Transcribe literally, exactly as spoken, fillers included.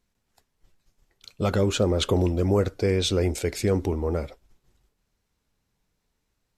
La causa más común de muerte es la infección pulmonar.